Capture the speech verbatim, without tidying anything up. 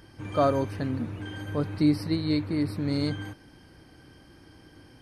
Car option में। और तीसरी ये कि इसमें